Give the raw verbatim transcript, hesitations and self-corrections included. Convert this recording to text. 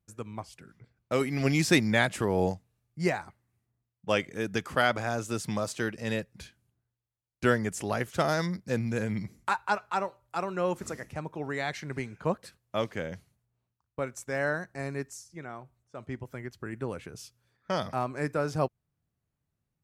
the mustard. Oh, and when you say natural, yeah, like uh, the crab has this mustard in it during its lifetime, and then I, I I don't I don't know if it's like a chemical reaction to being cooked. Okay, but it's there, and it's, you know, some people think it's pretty delicious. Huh? Um, it does help